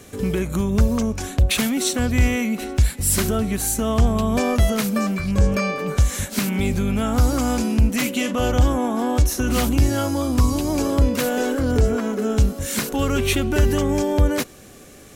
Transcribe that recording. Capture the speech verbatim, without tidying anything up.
بگو که میشنوی صدای سازم، میدونم دیگه برات راهی نمونده، برو که بدون